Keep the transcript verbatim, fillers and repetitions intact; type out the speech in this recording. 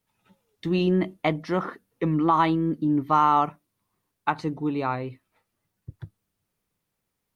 Dwi'n edrych ymlaen yn fawr at y gwyliau.